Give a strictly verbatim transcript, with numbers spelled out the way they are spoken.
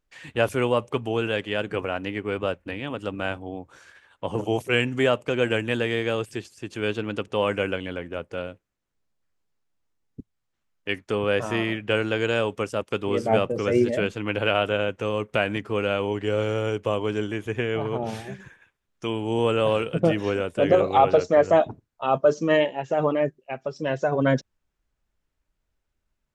या फिर वो आपको बोल रहा है कि यार घबराने की कोई बात नहीं है, मतलब मैं हूँ। और वो फ्रेंड भी आपका अगर डरने लगेगा उस सिचुएशन में, तब तो और डर लगने लग जाता है। एक तो वैसे ही हाँ, डर लग रहा है, ऊपर से आपका ये दोस्त भी बात तो आपको वैसे सही है। सिचुएशन में डरा रहा है, तो और पैनिक हो रहा है, वो क्या है, भागो जल्दी से वो। हाँ। तो वो वाला और अजीब हो जाता है, मतलब गड़बड़ हो आपस में जाता है। ऐसा आपस में ऐसा होना आपस में ऐसा होना